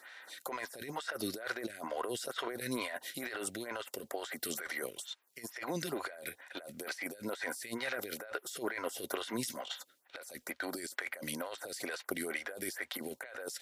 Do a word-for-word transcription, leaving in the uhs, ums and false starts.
comenzaremos a dudar de la amorosa soberanía y de los buenos propósitos de Dios. En segundo lugar, la adversidad nos enseña la verdad sobre nosotros mismos. Las actitudes pecaminosas y las prioridades equivocadas